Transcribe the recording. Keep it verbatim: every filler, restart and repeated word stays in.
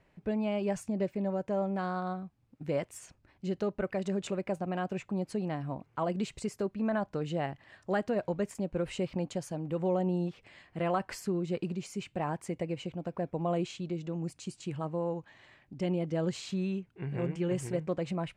úplně jasně definovatelná věc, že to pro každého člověka znamená trošku něco jiného. Ale když přistoupíme na to, že léto je obecně pro všechny časem dovolených, relaxu, že i když jsi v práci, tak je všechno takové pomalejší, jdeš domů s čistší hlavou, den je delší, mm-hmm, díl je mm-hmm. světlo, takže máš